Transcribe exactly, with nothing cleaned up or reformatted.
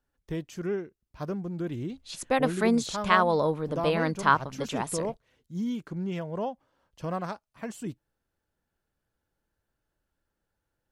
대출을 받은 분들이 spread a fringed towel over the barren top of the dresser. 이 금리형으로 전환할 수 있.